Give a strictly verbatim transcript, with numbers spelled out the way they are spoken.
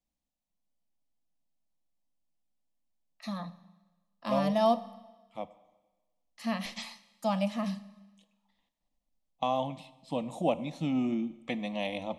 ค่ะอ่าแล้วแล้วครับค่ะก่อนเลยค่ะอ่าสวนขวดนี่คือเป็นยังไงครับ